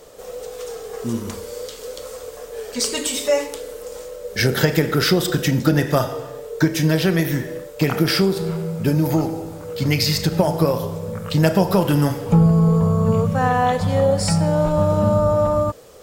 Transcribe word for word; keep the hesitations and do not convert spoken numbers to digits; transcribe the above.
Mmh. Qu'est-ce que tu fais? Je crée quelque chose que tu ne connais pas, que tu n'as jamais vu. Quelque chose de nouveau, qui n'existe pas encore, qui n'a pas encore de nom.